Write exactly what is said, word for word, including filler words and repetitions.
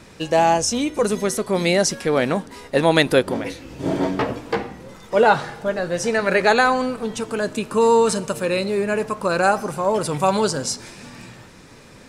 Sí, por supuesto comida, así que bueno, es momento de comer. Hola, buenas vecina, ¿me regala un, un chocolatico santafereño y una arepa cuadrada, por favor? Son famosas.